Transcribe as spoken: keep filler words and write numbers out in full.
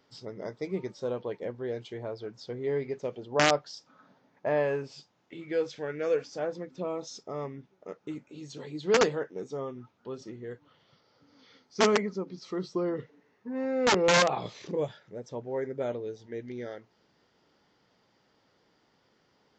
And I think he could set up like every entry hazard. So here he gets up his rocks as he goes for another seismic toss. Um, he, he's he's really hurting his own Blissey here. So he gets up his first layer. That's how boring the battle is. It made me yawn.